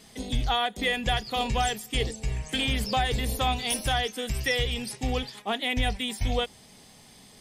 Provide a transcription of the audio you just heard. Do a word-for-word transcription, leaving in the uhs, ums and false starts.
E R P M dot com Vibes Kid. Please buy this song entitled Stay in School on any of these two websites.